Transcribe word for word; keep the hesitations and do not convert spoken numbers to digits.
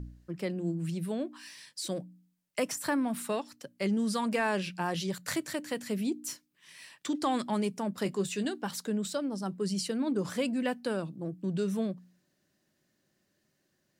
dans lesquelles nous vivons sont extrêmement fortes. Elles nous engagent à agir très, très, très, très vite, tout en, en étant précautionneux parce que nous sommes dans un positionnement de régulateur. Donc, nous devons